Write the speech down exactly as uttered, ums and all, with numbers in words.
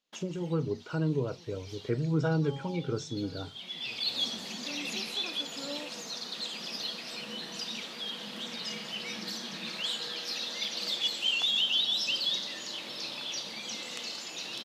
충족을 못하는 것 같아요. 대부분 사람들 평이 그렇습니다.